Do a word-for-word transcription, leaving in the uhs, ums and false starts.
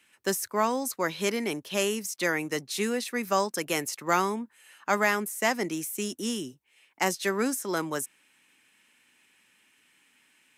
The scrolls were hidden in caves during the Jewish revolt against Rome around seventy C E, as Jerusalem was